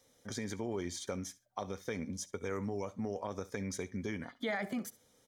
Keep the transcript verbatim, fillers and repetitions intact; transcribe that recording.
magazines have always done other things, but there are more more other things they can do now. Yeah, I think